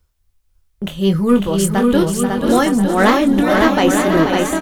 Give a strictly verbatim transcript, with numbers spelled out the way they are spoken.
ঘেঁহুৰ বস্তাটোত মই মৰা এন্দুৰ এটা পাইছিলোঁ।